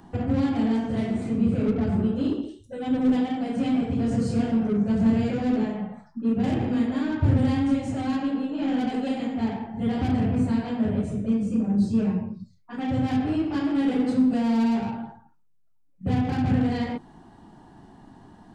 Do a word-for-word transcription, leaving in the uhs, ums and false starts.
Pertemuan dalam tradisi Biveritas ini dengan menggunakan kajian etika sosial menurut Caffarero dan Dibar, di mana perbedaan jenis kelamin ini adalah bagian yang tak dapat terpisahkan dari eksistensi manusia. Akan tetapi makna dan juga dampak perbedaan